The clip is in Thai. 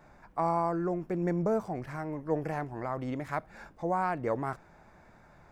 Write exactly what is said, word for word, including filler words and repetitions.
ลงเป็นเมมเบอร์ของทางโรงแรมของเราดีไหมครับเพราะว่าเดี๋ยวมา